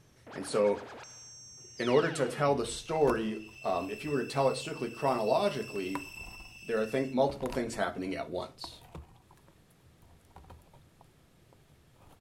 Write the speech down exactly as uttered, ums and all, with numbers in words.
And so in order to tell the story, um, if you were to tell it strictly chronologically, there are th- multiple things happening at once.